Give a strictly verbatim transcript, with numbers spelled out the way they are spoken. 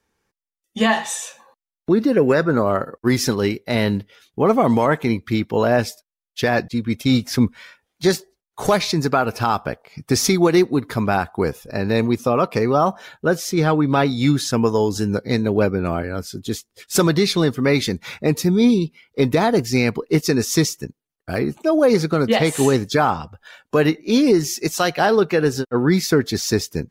Yes. We did a webinar recently, and one of our marketing people asked ChatGPT some just questions about a topic to see what it would come back with. And then we thought, okay, well, let's see how we might use some of those in the, in the webinar. You know, so just some additional information. And to me, in that example, it's an assistant, right? No way is it going to yes. take away the job, but it is, it's like I look at it as a research assistant.